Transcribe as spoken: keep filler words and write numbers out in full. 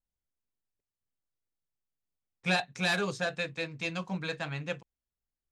Cla- claro, o sea, te, te entiendo completamente.